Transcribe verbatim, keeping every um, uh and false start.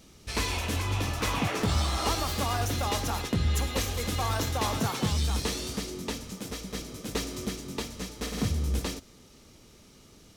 I'm a fire starter, twisted fire starter.